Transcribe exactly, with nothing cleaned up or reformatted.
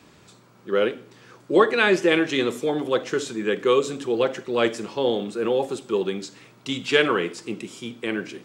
You ready? Organized energy in the form of electricity that goes into electric lights in homes and office buildings degenerates into heat energy.